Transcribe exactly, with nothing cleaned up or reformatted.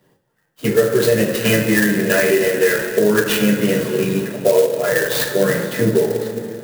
He represented Tampere United in their four Champions League qualifiers, scoring two goals.